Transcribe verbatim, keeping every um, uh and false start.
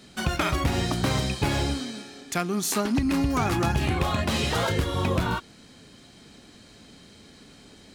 Ta ló ń sọ nínú ara? Ìwọ ni Olúwa.